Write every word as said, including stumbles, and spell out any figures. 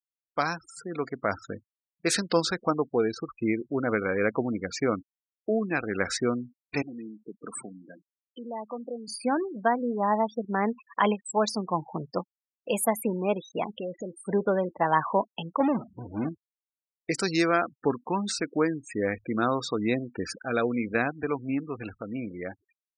pase lo que pase. Es entonces cuando puede surgir una verdadera comunicación, una relación plenamente profunda. Y la comprensión va ligada, Germán, al esfuerzo en conjunto, esa sinergia que es el fruto del trabajo en común. Uh-huh. Esto lleva por consecuencia, estimados oyentes, a la unidad de los miembros de la familia